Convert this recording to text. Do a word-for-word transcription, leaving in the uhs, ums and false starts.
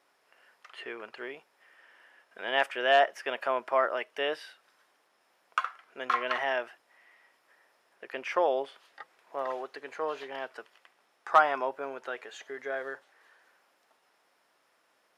two, and three. And then after that, it's going to come apart like this. And then you're going to have the controls. Well, with the controls, you're going to have to pry them open with like a screwdriver.